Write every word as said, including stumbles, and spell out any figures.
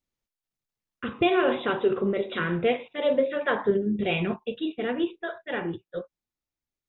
Appena lasciato il commerciante, sarebbe saltato in un treno e chi s'era visto s'era visto.